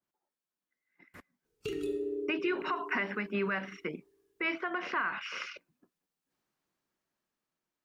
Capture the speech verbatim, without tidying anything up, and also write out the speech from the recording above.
Nid yw popeth wedi'i werthu, beth am y llall?